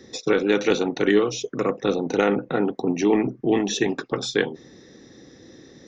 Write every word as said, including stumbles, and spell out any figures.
Les tres lletres anteriors representaran en conjunt un cinc per cent.